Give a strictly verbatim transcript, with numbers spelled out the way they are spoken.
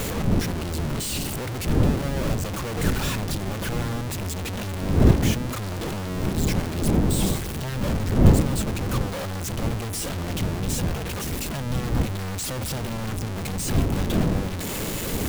What we can do now is a quick hacky look around using an option called on Strong Business. And on for business we can call all of the delegates and we can reset it. And now we can start setting off and we can set that all